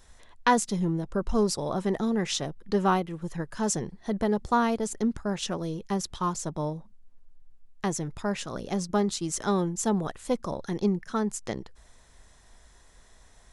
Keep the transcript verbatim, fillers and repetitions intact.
as to whom the proposal of an ownership divided with her cousin had been applied as impartially as possible. As impartially as Bunchy's own somewhat fickle and inconstant